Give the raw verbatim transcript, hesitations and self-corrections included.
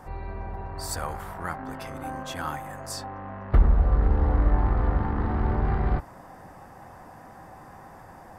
Self-replicating giants.